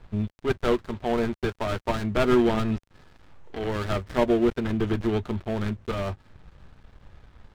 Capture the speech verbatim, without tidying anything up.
without components. If I find better ones or have trouble with an individual component, uh,